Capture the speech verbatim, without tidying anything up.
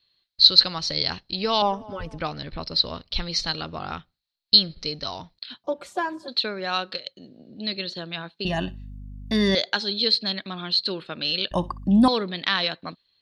så ska man säga, jag mår inte bra när du pratar så. Kan vi snälla bara inte idag. Och sen så tror jag, nu kan du säga om jag har fel, i, alltså just när man har en stor familj och normen är ju att man